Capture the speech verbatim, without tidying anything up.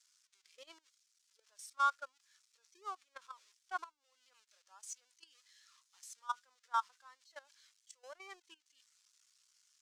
धेनु यदस्माकं प्रतियोगिनः उत्तमं मूल्यं प्रदास्यन्ति अस्माकं ग्राहकान् च चोरयन्तीति